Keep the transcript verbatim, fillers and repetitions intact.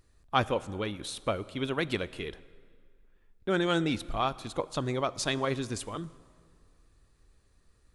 I thought from the way you spoke he was a regular kid. Know anyone in these parts who's got something about the same weight as this one?